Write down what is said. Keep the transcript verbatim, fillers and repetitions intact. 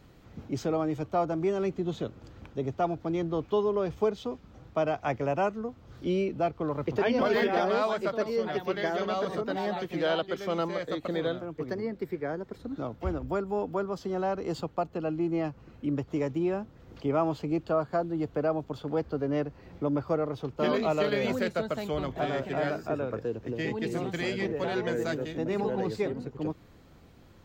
Y se lo he manifestado también a la institución, de que estamos poniendo todos los esfuerzos para aclararlo y dar con los responsables. ¿Están identificadas las personas en general? ¿Están identificadas las personas? No, bueno, vuelvo, vuelvo a señalar, eso es parte de las líneas investigativas que vamos a seguir trabajando y esperamos, por supuesto, tener los mejores resultados. ¿Qué le, a la ¿qué le dice a estas personas, ustedes en general? Que, que se entreguen por el mensaje. Tenemos, como siempre, como